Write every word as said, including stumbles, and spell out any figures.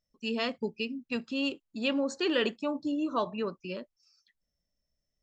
होती है कुकिंग, क्योंकि ये मोस्टली लड़कियों की ही हॉबी होती है।